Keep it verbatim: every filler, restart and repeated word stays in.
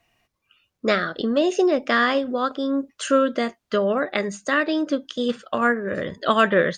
Now imagine a guy walking through that door and starting to give order, orders.